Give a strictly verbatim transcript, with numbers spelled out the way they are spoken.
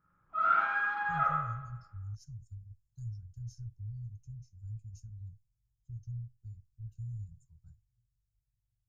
上分，但阮正诗不愿意争取完全胜利，最终被吴廷琰挫败。